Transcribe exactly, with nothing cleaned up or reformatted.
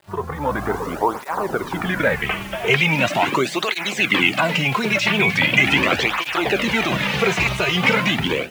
Primo detersivo ideale per cicli brevi. Elimina sporco e sudori invisibili anche in quindici minuti. Efficace contro i cattivi odori. Freschezza incredibile.